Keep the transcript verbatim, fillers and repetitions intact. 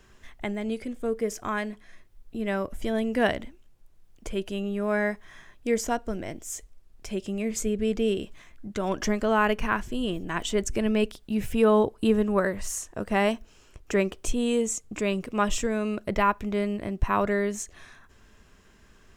And then you can focus on, you know, feeling good, taking your your supplements, taking your C B D. Don't drink a lot of caffeine. That shit's going to make you feel even worse, okay? Drink teas, drink mushroom adaptogen and powders.